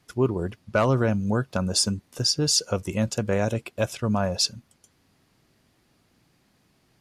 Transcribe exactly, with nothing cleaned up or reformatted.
With Woodward, Balaram worked on the synthesis of the antibiotic erythromycin.